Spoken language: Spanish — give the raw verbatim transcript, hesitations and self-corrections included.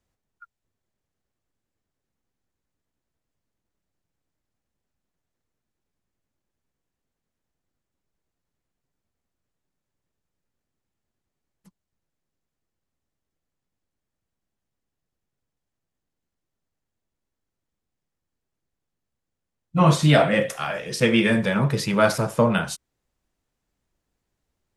No, sí, a ver, a ver, es evidente, ¿no? Que si vas a zonas